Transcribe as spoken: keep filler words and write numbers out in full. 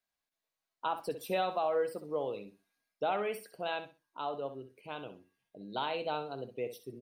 After twelve hours of rowing, Darius climbed out of the canoe and lay down on the beach to